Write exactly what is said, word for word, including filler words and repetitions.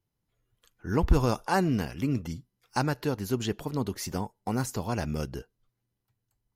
L'empereur Han Lingdi, amateur des objets provenant d'Occident, en instaura la mode.